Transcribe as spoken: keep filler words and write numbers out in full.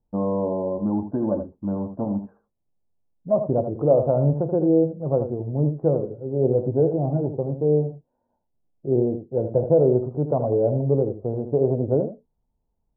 Pero me gustó igual, me gustó mucho. No, sí, la película, o sea, a mí esta serie me pareció muy chévere. El episodio que más me gustó a mí fue eh, el tercero, yo creo que a la mayoría del mundo le gustó ese, ese episodio.